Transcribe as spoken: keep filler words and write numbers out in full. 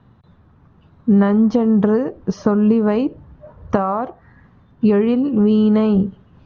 நஞ்சென்று சொல்லிவைத் தார்எழில் வீணை